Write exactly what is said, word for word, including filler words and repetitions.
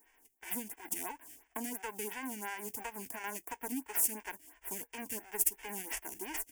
Link podjął, a na do obejrzenia na YouTube'owym kanale Copernicus Center for Interdisciplinary Studies